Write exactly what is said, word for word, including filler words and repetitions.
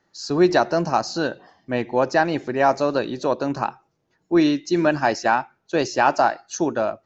史威甲灯塔是美国加利福尼亚州的一座灯塔，位于金门海峡最狭窄处的